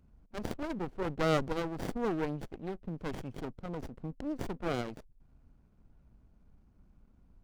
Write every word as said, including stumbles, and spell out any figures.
I swear before God that I will so arrange that your confession shall come as a complete surprise